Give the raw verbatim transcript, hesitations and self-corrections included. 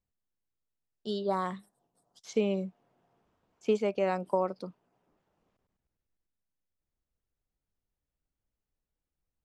y ya. Sí, sí se quedan cortos.